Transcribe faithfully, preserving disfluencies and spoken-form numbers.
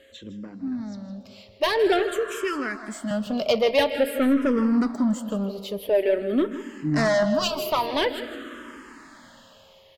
Ben, hmm. ben daha çok şey olarak düşünüyorum. Şimdi edebiyat ve sanat alanında konuştuğumuz için söylüyorum bunu. Hmm. Ee, bu insanlar